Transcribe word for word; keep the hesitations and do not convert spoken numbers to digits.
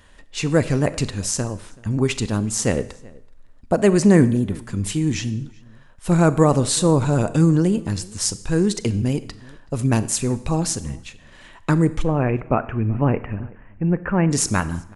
She recollected herself and wished it unsaid. But there was no need of confusion, for her brother saw her only as the supposed inmate of Mansfield Parsonage, and replied but to invite her in the kindest manner